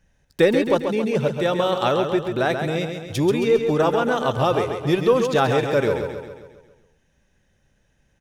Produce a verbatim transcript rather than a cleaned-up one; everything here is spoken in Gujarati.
તેની પત્નીની હત્યામાં આરોપિત બ્લેકને જ્યુરીએ પુરાવાના અભાવે નિર્દોષ જાહેર કર્યો.